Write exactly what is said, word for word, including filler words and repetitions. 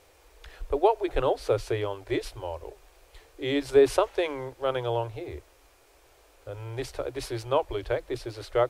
But what we can also see on this model is there's something running along here. And this, this is not BlueTAC, this is a struct